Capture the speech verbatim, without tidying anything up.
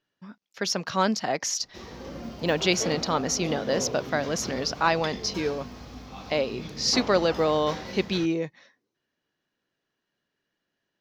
For some context, you know, Jason and Thomas, you know this, but for our listeners, I went to a super liberal, hippie